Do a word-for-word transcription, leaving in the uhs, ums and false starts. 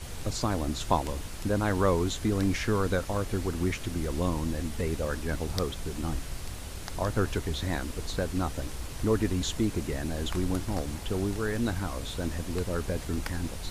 A silence followed. Then I rose, feeling sure that Arthur would wish to be alone, and bade our gentle host good night. Arthur took his hand but said nothing, nor did he speak again as we went home till we were in the house and had lit our bedroom candles.